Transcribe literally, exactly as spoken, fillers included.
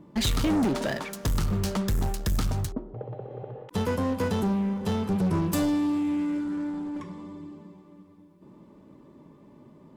हिंदी पर।